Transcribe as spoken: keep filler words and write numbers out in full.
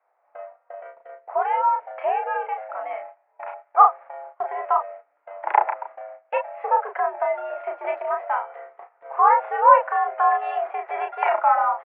これはテーブルですかね。あ、外れた。え、すごく簡単に設置できました。これすごい簡単に設置できるから